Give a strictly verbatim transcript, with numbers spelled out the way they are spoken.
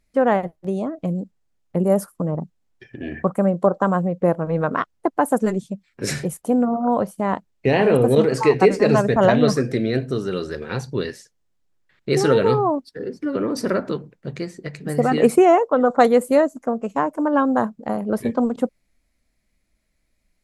Lloraría en el día de su funeral, Sí. porque me importa más mi perro. Mi mamá, ¿qué te pasas? Le dije, es que no, o sea, Claro, esta ¿no? Es que señora tienes que vive una vez al respetar los año. sentimientos de los demás, pues. Y eso lo ganó. Claro. Eso lo ganó hace rato. ¿A qué, a qué Y va a se van. Y decir? sí, ¿eh? Cuando falleció, así como que, ah, qué mala onda, eh, lo siento mucho,